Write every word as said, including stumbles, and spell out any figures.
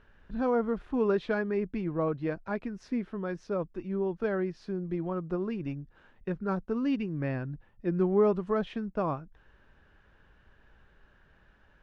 However foolish I may be, Rodya, I can see for myself that you will very soon be one of the leading, if not the leading man, in the world of Russian thought.